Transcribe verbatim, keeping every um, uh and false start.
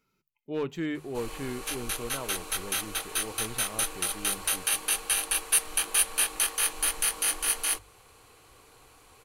我去我去问说，那我可不可以去学？我很想要学这件事情。